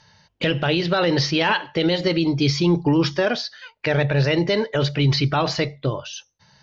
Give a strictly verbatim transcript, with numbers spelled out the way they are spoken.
El País Valencià té més de vint-i-cinc clústers que representen els principals sectors.